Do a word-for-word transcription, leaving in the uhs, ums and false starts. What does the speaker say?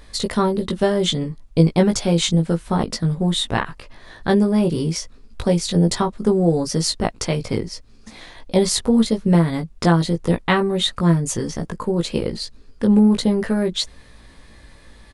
It's a kind of diversion in imitation of a fight on horseback, and the ladies, placed on the top of the walls as spectators, in a sportive manner darted their amorous glances at the courtiers, the more to encourage